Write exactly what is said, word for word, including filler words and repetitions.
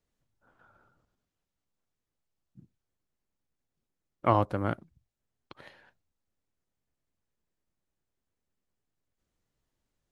اه تمام.